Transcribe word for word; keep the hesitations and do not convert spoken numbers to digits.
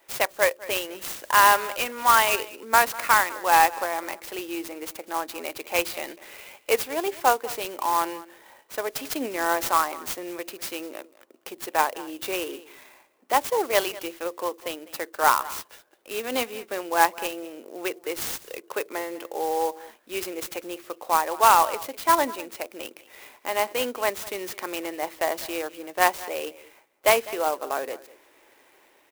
separate things. Um, in my most current work, where I'm actually using this technology in education, it's really focusing on, so we're teaching neuroscience and we're teaching kids about E E G. That's a really difficult thing to grasp. Even if you've been working with this equipment or using this technique for quite a while, it's a challenging technique. And I think when students come in in their first year of university, they feel overloaded.